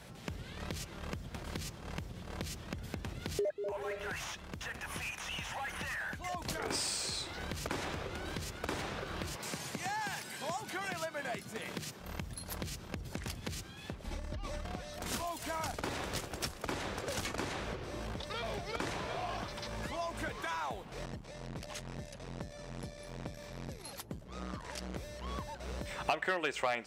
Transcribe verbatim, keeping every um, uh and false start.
Yes. Yeah, Cloaker eliminated. Cloaker. Cloaker down. I'm currently trying